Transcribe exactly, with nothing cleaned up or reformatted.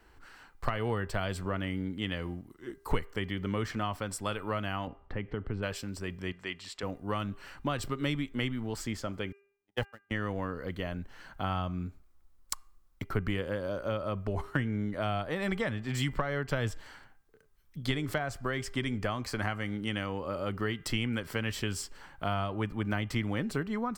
prioritize running, you know, quick. They do the motion offense, let it run out, take their possessions. They they they just don't run much. But maybe maybe we'll see something different here, or again, um, it could be a, a, a boring. Uh, and, and again, did you prioritize getting fast breaks, getting dunks, and having, you know, a, a great team that finishes uh, with with nineteen wins, or do you want